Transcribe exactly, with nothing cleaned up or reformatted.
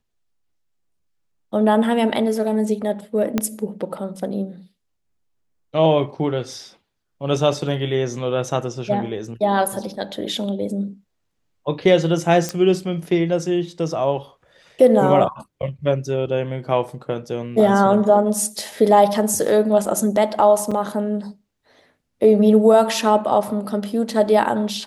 Und dann haben wir am Ende sogar eine Signatur ins Buch bekommen von ihm. Oh, cooles. Und das hast du denn gelesen oder das hattest du schon Ja, gelesen? ja, das hatte ich natürlich schon gelesen. Okay, also das heißt, du würdest mir empfehlen, dass ich das auch mir mal Genau. anschauen könnte oder mir kaufen könnte und Ja, und anzuwenden. sonst vielleicht kannst du irgendwas aus dem Bett ausmachen, irgendwie einen Workshop auf dem Computer dir anschauen.